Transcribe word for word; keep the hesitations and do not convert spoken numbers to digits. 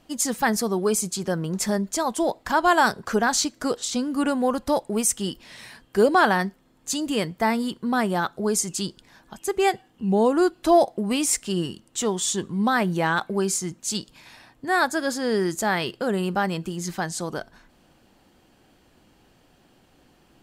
一次贩售的威士忌的名称叫做卡巴兰クラシックシングルモルトウイスキー，格马兰经典单一麦芽威士忌。好，这边 Molto Whisky 就是麦芽威士忌，那这个是在二零零八年第一次贩售的。